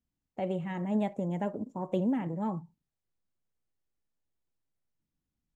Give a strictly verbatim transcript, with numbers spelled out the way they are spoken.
Tại vì Hàn hay Nhật thì người ta cũng khó tính mà đúng không?